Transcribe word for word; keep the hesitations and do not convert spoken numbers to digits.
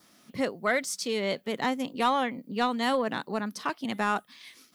put words to it, but I think y'all are y'all know what I, what I'm talking about.